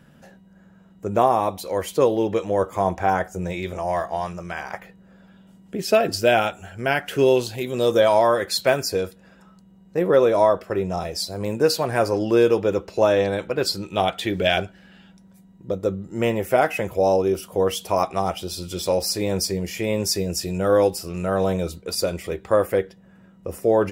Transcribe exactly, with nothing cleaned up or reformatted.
the knobs are still a little bit more compact than they even are on the Mac. Besides that, Mac tools, even though they are expensive, they really are pretty nice. I mean, this one has a little bit of play in it, but it's not too bad. But the manufacturing quality is, of course, top-notch. This is just all C N C machines, C N C knurled, so the knurling is essentially perfect. The forging